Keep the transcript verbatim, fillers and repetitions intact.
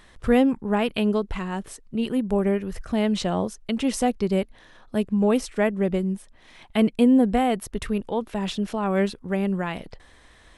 Prim, right-angled paths, neatly bordered with clamshells, intersected it like moist red ribbons, and in the beds between old-fashioned flowers ran riot.